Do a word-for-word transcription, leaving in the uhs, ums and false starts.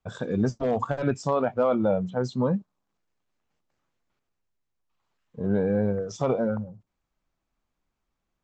أخ- اللي اسمه خالد صالح ده، ولا مش عارف اسمه ايه. آه، صار آه،